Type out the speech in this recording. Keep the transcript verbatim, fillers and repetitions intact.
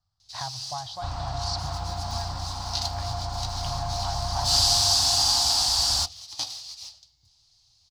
have a flashlight and smoke it in my room. And I